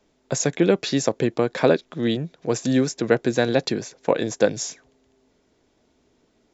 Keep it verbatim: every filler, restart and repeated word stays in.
A circular piece of paper coloured green was used to represent lettuce, for instance.